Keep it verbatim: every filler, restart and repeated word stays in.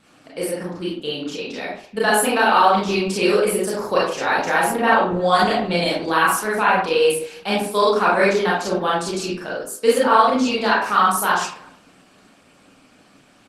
is a complete game changer. The best thing about All in June two is it's a quick dry. Dries in about one minute, lasts for five days, and full coverage in up to one to two coats. Visit all in june dot com slash